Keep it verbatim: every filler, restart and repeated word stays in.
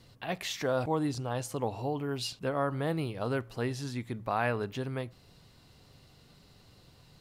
extra for these nice little holders. There are many other places you could buy legitimate